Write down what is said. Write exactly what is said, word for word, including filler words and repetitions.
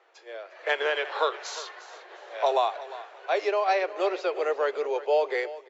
Yeah. And then it hurts yeah. a lot. I, you know, I have noticed that whenever I go to a ball game,